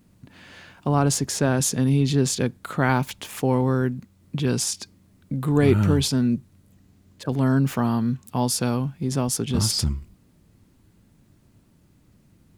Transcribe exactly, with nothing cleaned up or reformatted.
a lot of success, and he's just a craft forward, just great wow. person to learn from. Also, he's also just awesome.